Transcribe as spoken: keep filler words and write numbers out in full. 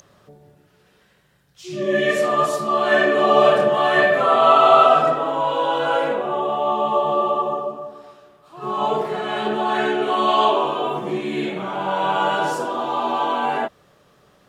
Jesus, my Lord, my God, my all, how can I love thee as I